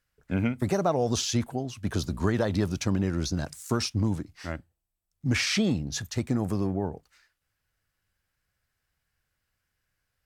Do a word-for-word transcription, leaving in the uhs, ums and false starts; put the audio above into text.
Mm-hmm. Forget about all the sequels, because the great idea of the Terminator is in that first movie. Right. Machines have taken over the world.